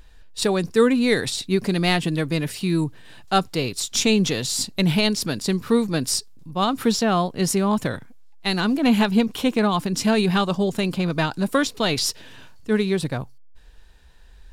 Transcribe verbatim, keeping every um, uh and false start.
So in thirty years, you can imagine there have been a few updates, changes, enhancements, improvements. Bob Frizell is the author, and I'm going to have him kick it off and tell you how the whole thing came about in the first place thirty years ago.